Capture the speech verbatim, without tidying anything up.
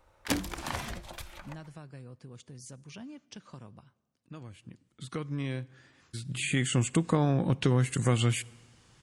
Nadwaga i otyłość to jest zaburzenie czy choroba? No właśnie. Zgodnie z dzisiejszą sztuką otyłość uważa się